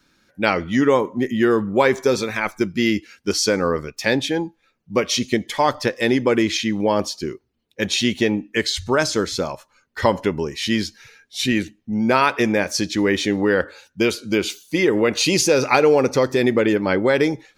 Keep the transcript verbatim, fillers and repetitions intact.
Now, you don't, your wife doesn't have to be the center of attention, but she can talk to anybody she wants to, and she can express herself comfortably. She's she's not in that situation where there's there's fear. When she says, I don't want to talk to anybody at my wedding,